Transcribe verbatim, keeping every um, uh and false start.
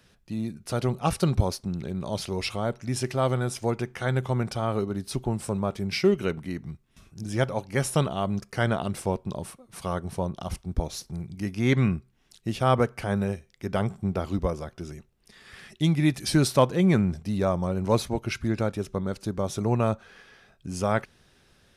Die Zeitung Aftenposten in Oslo schreibt, Lise Klaveness wollte keine Kommentare über die Zukunft von Martin Sjögren geben. Sie hat auch gestern Abend keine Antworten auf Fragen von Aftenposten gegeben. Ich habe keine Gedanken darüber, sagte sie. Ingrid Sjöstad Engen, die ja mal in Wolfsburg gespielt hat, jetzt beim F C Barcelona, sagt,